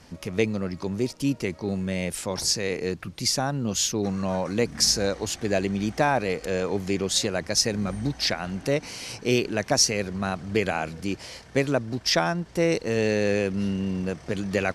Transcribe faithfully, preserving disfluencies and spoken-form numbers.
che vengono riconvertite, come forse eh, tutti sanno, sono l'ex ospedale militare, eh, ovvero sia la caserma Bucciante e la caserma Berardi. Per la Bucciante, eh, per, della